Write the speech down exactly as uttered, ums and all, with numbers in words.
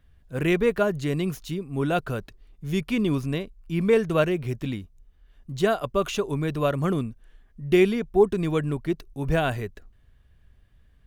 Rebecca जेनिंग्सची मुलाखत विकिन्यूजने ईमेलद्वारे घेतली, ज्या अपक्ष उमेदवार म्हणून डेली पोटनिवडणुकीत उभ्या आहेत.